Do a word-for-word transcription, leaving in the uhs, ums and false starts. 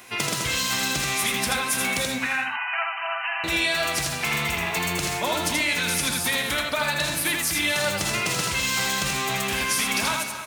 Sie tanzen und jedes System wird bald infiziert.